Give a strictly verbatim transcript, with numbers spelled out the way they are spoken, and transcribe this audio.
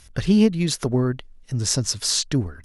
but he had used the word in the sense of steward.